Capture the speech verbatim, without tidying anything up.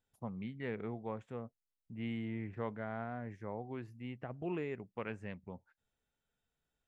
família, eu gosto de jogar jogos de tabuleiro, por exemplo.